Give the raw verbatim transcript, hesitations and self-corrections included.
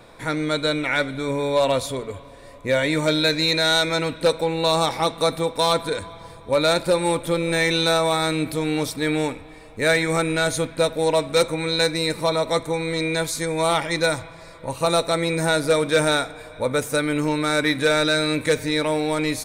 محمدًا عبده ورسوله. يا أيها الذين آمنوا اتقوا الله حق تقاته ولا تموتن إلا وأنتم مسلمون. يا أيها الناس اتقوا ربكم الذي خلقكم من نفس واحدة وخلق منها زوجها وبث منهما رجالا كثيرا ونساء